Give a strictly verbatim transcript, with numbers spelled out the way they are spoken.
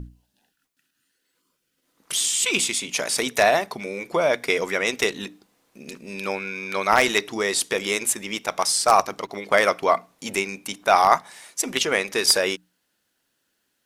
Sì, sì, sì, cioè sei te comunque che ovviamente l- non, non hai le tue esperienze di vita passata, però comunque hai la tua identità, semplicemente sei